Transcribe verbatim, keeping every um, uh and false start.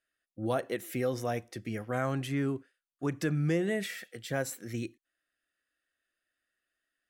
what it feels like to be around you would diminish just the